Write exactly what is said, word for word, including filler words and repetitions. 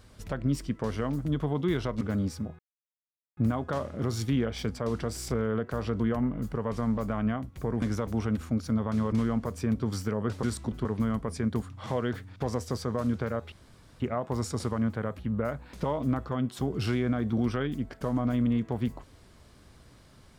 Tak niski poziom nie powoduje żadnego organizmu. Nauka rozwija się, cały czas lekarze budują, prowadzą badania porównych zaburzeń w funkcjonowaniu, porównują pacjentów zdrowych, porównują pacjentów chorych po zastosowaniu terapii A, po zastosowaniu terapii B. Kto na końcu żyje najdłużej i kto ma najmniej powikłań.